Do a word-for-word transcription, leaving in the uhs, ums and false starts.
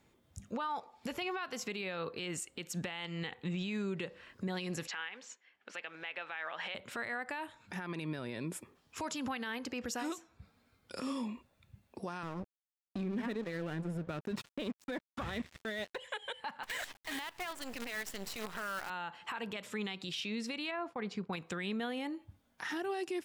Well, the thing about this video is it's been viewed millions of times. It was like a mega viral hit for Erica. How many millions? fourteen point nine to be precise. Oh, wow. United Airlines is about to change their fine print. And that pales in comparison to her uh, how to get free Nike shoes video, forty-two point three million. How do I get